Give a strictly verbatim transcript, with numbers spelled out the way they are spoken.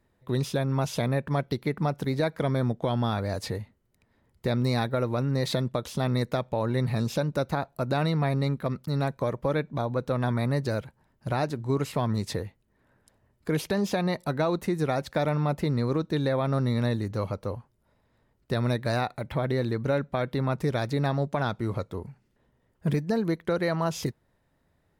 ક્વીન્સલેન્ડમાં સેનેટમાં ટિકિટમાં ત્રીજા ક્રમે મૂકવામાં આવ્યા છે. તેમની આગળ વન નેશન પક્ષના નેતા પૌલિન હેન્સન તથા અદાણી માઇનિંગ કંપનીના કોર્પોરેટ બાબતોના મેનેજર રાજ ગુરસ્વામી છે. ક્રિસ્ટન્સેને અગાઉથી જ રાજકારણમાંથી નિવૃત્તિ લેવાનો નિર્ણય લીધો હતો. તેમણે ગયા અઠવાડિયે લિબરલ પાર્ટીમાંથી રાજીનામું પણ આપ્યું હતું. રિજનલ વિક્ટોરિયામાં